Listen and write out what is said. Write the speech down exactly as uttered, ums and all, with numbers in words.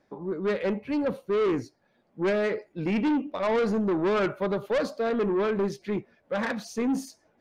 we're entering a phase where leading powers in the world, for the first time in world history, perhaps since